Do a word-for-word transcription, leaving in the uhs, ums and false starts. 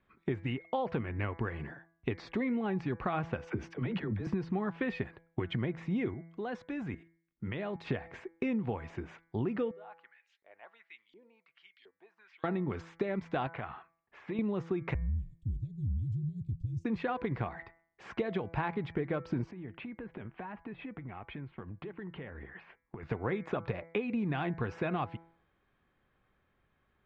is the ultimate no-brainer. It streamlines your processes to make your business more efficient, which makes you less busy. Mail checks, invoices, legal documents, and everything you need to keep your business running with Stamps dot com. Seamlessly connect with every major marketplace and shopping cart. Schedule package pickups and see your cheapest and fastest shipping options from different carriers with rates up to eighty-nine percent off.